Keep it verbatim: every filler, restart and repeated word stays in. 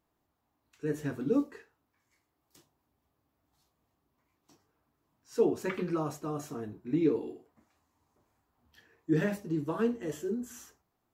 Let's have a look. So, second last star sign, Leo. You have the divine essence